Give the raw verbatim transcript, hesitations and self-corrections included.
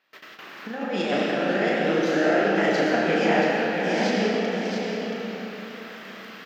Noviembre, l'ús de l'habitatge familiar és